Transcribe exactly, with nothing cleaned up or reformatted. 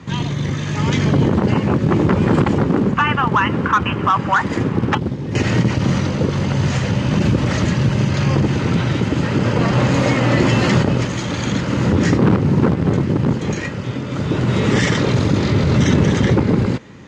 five oh one, copy twelve four.